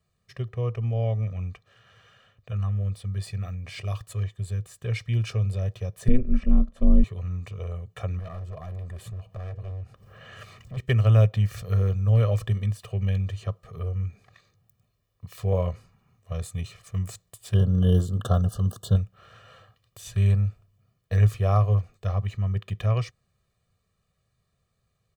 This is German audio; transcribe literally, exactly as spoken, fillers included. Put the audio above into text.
gefrühstückt heute Morgen und dann haben wir uns ein bisschen an Schlagzeug gesetzt. Der spielt schon seit Jahrzehnten Schlagzeug und äh, kann mir also einiges noch beibringen. Ich bin relativ äh, neu auf dem Instrument. Ich habe ähm, vor, weiß nicht, fünfzehn, nee, sind keine fünfzehn, zehn, elf Jahre, da habe ich mal mit Gitarre